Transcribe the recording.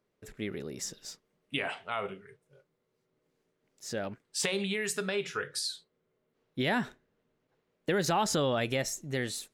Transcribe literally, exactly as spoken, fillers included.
with re-releases. Yeah, I would agree with that. So same year as The Matrix. Yeah. There was also, I guess, there's